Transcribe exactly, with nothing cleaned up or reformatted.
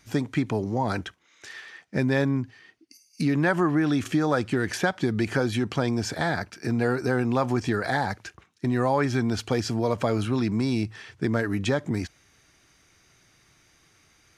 think people want. And then you never really feel like you're accepted because you're playing this act, and they're they're in love with your act. And you're always in this place of, well, if I was really me, they might reject me.